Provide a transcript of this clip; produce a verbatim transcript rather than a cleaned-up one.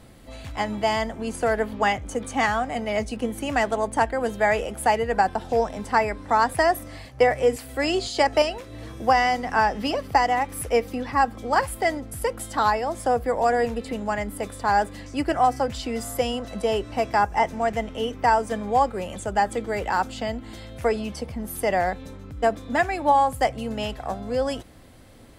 And then we sort of went to town, and as you can see, my little Tucker was very excited about the whole entire process. There is free shipping when uh, via FedEx if you have less than six tiles. So if you're ordering between one and six tiles, you can also choose same day pickup at more than eight thousand Walgreens. So that's a great option for you to consider. The memory walls that you make are really